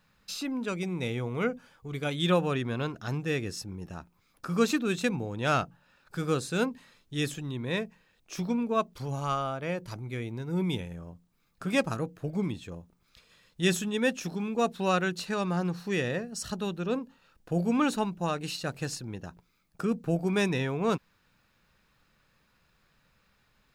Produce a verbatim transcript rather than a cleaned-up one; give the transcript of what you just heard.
핵심적인 내용을 우리가 잃어버리면 안 되겠습니다. 그것이 도대체 뭐냐? 그것은 예수님의 죽음과 부활에 담겨있는 의미예요. 그게 바로 복음이죠. 예수님의 죽음과 부활을 체험한 후에 사도들은 복음을 선포하기 시작했습니다. 그 복음의 내용은